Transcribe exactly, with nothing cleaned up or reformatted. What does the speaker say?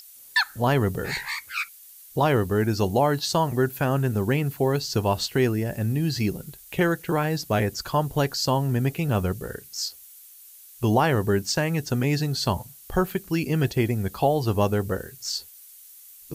Lyrebird. Lyrebird is a large songbird found in the rainforests of Australia and New Zealand, characterized by its complex song mimicking other birds. The lyrebird sang its amazing song, perfectly imitating the calls of other birds.